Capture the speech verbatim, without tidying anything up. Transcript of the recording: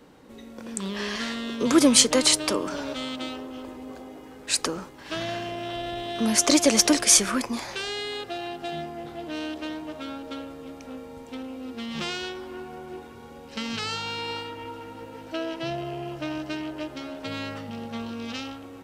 Будем считать, что... Что... Мы встретились только сегодня.